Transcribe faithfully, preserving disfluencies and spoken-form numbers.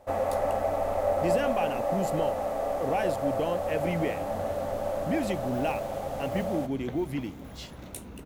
December na cruise month, rice go down everywhere, music go loud and people go dey go village.